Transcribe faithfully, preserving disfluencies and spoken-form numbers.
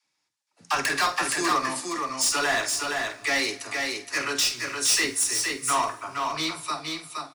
Altre tappe furono, furono Saler, Saler, Gaeta, Gaeta, R C, R C, Norma, Ninfa, Ninfa.